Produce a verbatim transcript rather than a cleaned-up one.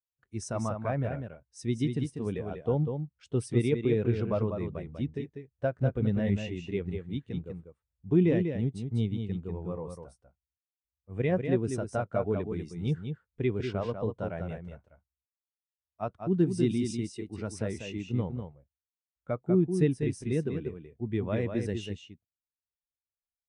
и сама камера свидетельствовали о том, что свирепые рыжебородые бандиты, так напоминающие древних викингов, были отнюдь не викингового роста. Вряд ли высота кого-либо из них превышала полтора метра. Откуда взялись эти ужасающие гномы? Какую цель преследовали, убивая без защиты?